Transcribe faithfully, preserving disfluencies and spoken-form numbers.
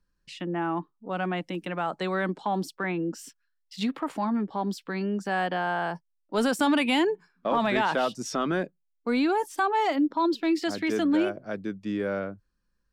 Now, what am I thinking about? They were in Palm Springs. Did you perform in Palm Springs at, uh, was it Summit again? Oh, oh my gosh. Shout out to Summit. Were you at Summit in Palm Springs just I recently? Did, uh, I did the, uh,